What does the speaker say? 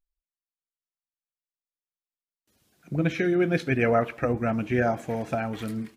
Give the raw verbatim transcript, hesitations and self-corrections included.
I'm going to show you in this video how to program a G R four thousand